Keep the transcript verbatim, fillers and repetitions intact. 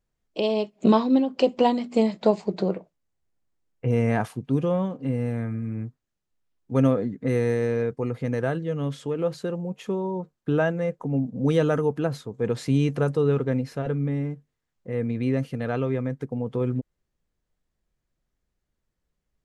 Eh, más o menos, ¿qué planes tienes tú a futuro? Eh, a futuro, em, bueno, eh, por lo general yo no suelo hacer muchos planes como muy a largo plazo, pero sí trato de organizarme eh, mi vida en general, obviamente, como todo el mundo